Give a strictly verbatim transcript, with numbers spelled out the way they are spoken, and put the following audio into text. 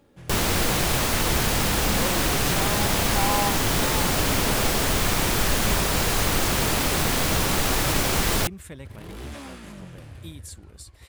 Hinfällig, weil die Energie eh zu ist.